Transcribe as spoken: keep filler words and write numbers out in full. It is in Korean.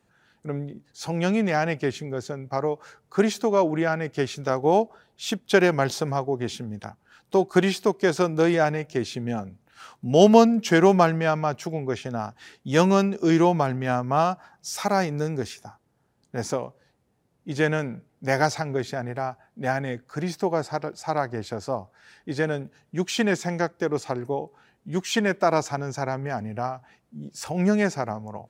여러분, 성령이 내 안에 계신 것은 바로 그리스도가 우리 안에 계신다고 십 절에 말씀하고 계십니다. 또 그리스도께서 너희 안에 계시면 몸은 죄로 말미암아 죽은 것이나 영은 의로 말미암아 살아있는 것이다. 그래서 이제는 내가 산 것이 아니라 내 안에 그리스도가 살아, 살아 계셔서 이제는 육신의 생각대로 살고 육신에 따라 사는 사람이 아니라 성령의 사람으로,